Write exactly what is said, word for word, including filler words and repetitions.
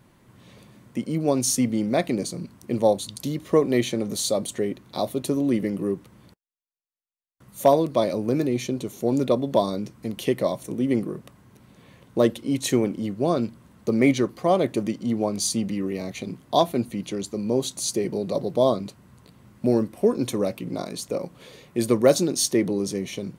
The E one C B mechanism involves deprotonation of the substrate alpha to the leaving group, followed by elimination to form the double bond and kick off the leaving group. Like E two and E one, the major product of the E one C B reaction often features the most stable double bond. More important to recognize, though, is the resonance stabilization